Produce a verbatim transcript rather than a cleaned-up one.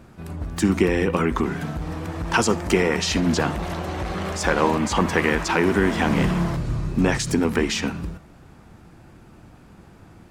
두 개의 얼굴, 다섯 개의 심장. 새로운 선택의 자유를 향해 Next Innovation.